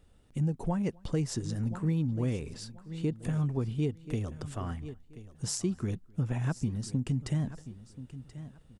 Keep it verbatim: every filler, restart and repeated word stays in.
In the quiet places and the green ways, she had found what he had failed to find, the secret of happiness and content.